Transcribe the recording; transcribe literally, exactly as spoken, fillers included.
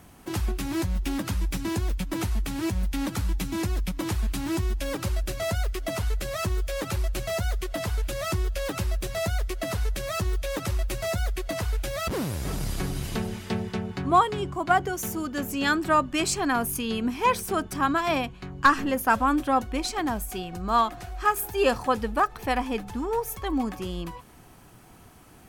ما نیکوبد و سود و زیان را بشناسیم، حرص و طمع اهل زبان را بشناسیم. ما هستی خود وقف ره دوست نمودیم،